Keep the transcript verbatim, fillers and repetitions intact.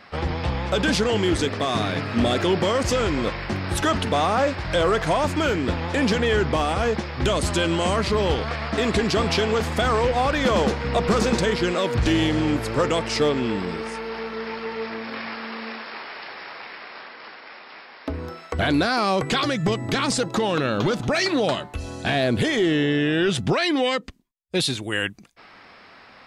Additional music by Michael Burson. Script by Eric Hoffman. Engineered by Dustin Marshall. In conjunction with Pharaoh Audio. A presentation of Deems Productions. And now, Comic Book Gossip Corner with Brainwarp. And here's Brainwarp. This is weird.